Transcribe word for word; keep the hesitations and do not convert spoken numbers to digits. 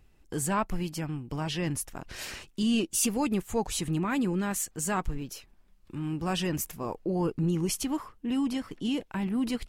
заповедям блаженства. И сегодня в фокусе внимания у нас заповедь блаженства о милостивых людях и о людях